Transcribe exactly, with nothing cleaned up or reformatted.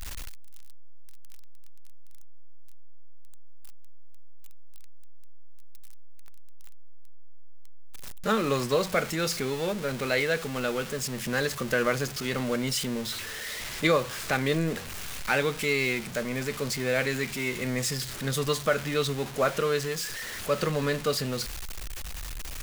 No, los dos partidos que hubo, tanto la ida como la vuelta en semifinales contra el Barça, estuvieron buenísimos. Digo, también algo que también es de considerar es de que en, ese, en esos dos partidos hubo cuatro veces, cuatro momentos en los